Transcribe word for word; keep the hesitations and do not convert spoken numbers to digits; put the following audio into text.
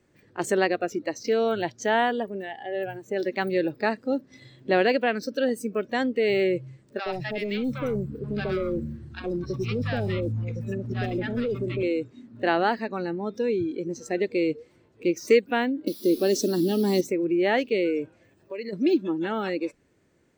hacer la capacitación, las charlas, bueno, ahora van a hacer el recambio de los cascos. La verdad que para nosotros es importante trabajar en esto, junto a los, a los motociclistas, que trabaja con la moto y es necesario que, que sepan este, cuáles son las normas de seguridad y que por ellos mismos, ¿no? De que